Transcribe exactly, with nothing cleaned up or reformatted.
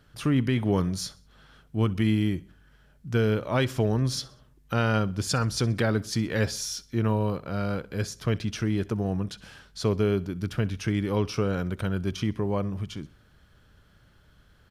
three big ones would be the iPhones, uh, the Samsung Galaxy S, you know, uh, S twenty-three at the moment. So the, the, the twenty-three, the Ultra, and the kind of the cheaper one, which is